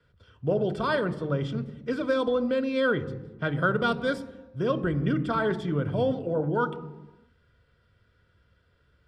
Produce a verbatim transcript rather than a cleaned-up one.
Mobile tire installation is available in many areas. Have you heard about this? They'll bring new tires to you at home or work.